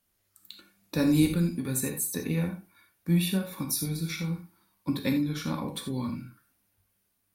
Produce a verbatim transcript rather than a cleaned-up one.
Daneben übersetzte er Bücher französischer und englischer Autoren.